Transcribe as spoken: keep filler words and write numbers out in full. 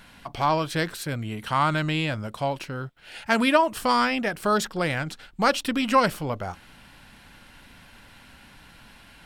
politics and the economy and the culture, and we don't find at first glance much to be joyful about.